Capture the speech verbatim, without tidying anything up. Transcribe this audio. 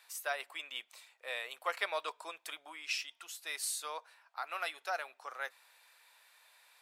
e quindi eh, in qualche modo contribuisci tu stesso a non aiutare un corretto